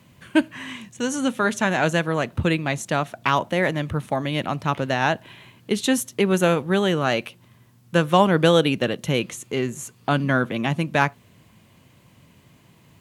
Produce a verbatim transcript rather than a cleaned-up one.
So this is the first time that I was ever like putting my stuff out there and then performing it on top of that. It's just, it was a really like, the vulnerability that it takes is unnerving. I think back